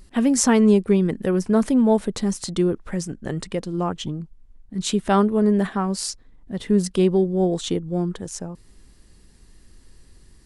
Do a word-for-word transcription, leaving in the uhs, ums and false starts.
Having signed the agreement, there was nothing more for Tess to do at present than to get a lodging, and she found one in the house at whose gable wall she had warmed herself.